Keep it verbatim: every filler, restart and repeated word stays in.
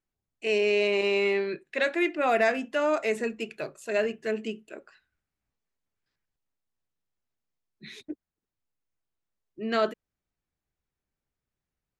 Eh, creo que mi peor hábito es el TikTok. Soy adicta al TikTok. No,